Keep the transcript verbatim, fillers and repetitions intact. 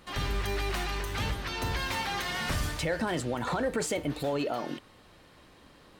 Terracon is one hundred percent employee owned.